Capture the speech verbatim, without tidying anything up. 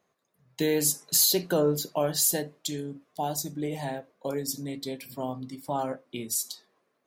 These sickles are said to possibly have originated from the Far East.